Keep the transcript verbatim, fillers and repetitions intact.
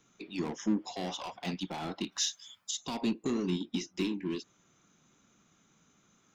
your full course of antibiotics. Stopping early is dangerous.